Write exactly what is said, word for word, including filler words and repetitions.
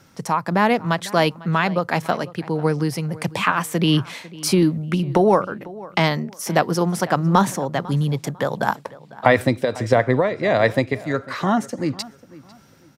to talk about it. Much like my book, I felt like people were losing the capacity to be bored. And so that was almost like a muscle that we needed to build up. I think that's exactly right. Yeah, I think if you're constantly